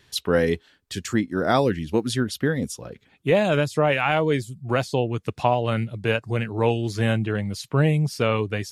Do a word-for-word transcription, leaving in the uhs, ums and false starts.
spray to treat your allergies. What was your experience like? Yeah, that's right. I always wrestle with the pollen a bit when it rolls in during the spring. So they